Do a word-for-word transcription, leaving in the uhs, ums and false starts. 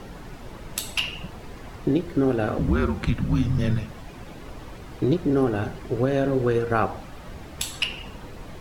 Nick Nola weeru kit wuy ñene. Nick Nola weeru way rap.